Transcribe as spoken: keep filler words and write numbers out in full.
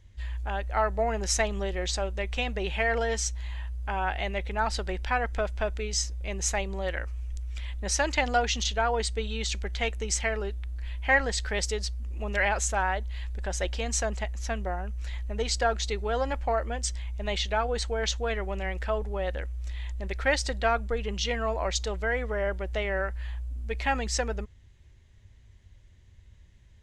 uh, are born in the same litter. So there can be hairless, uh, and there can also be powder puff puppies in the same litter. Now, suntan lotion should always be used to protect these hairless, hairless cristids when they're outside, because they can sun sunburn. And these dogs do well in apartments, and they should always wear a sweater when they're in cold weather. Now, the crested dog breed in general are still very rare, but they are becoming some of the